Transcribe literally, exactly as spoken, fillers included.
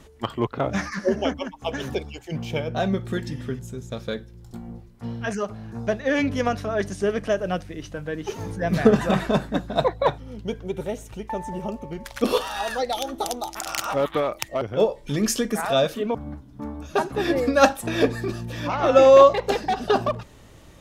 Mach lokal. Oh mein Gott, was hab ich denn hier für einen Chat? I'm a pretty princess. Perfekt. Also, wenn irgendjemand von euch dasselbe Kleid anhat wie ich, dann werde ich sehr merksam. mit, mit Rechtsklick kannst du die Hand drin. Oh, meine Arme, Alter. Oh, Linksklick ist greifen. Hallo!